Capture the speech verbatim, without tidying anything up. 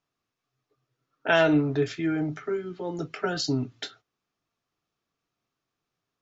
And if you improve on the present